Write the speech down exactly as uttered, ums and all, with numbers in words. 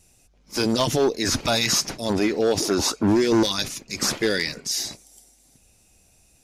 The novel is based on the author's real-life experience.